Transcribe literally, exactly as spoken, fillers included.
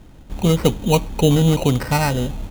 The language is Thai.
รู้สึกว่ากูไม่มีคุณค่าเลย